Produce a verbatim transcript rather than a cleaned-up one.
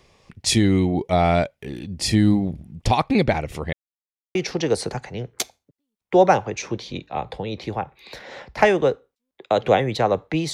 to uh to talking about it for him. 一出这个词，他肯定多半会出题啊，同义替换。它有个呃短语叫做 be